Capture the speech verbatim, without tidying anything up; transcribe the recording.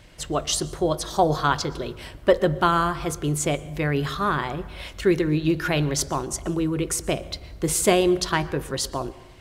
Watch supports wholeheartedly, but the bar has been set very high through the Ukraine response, and we would expect the same type of response.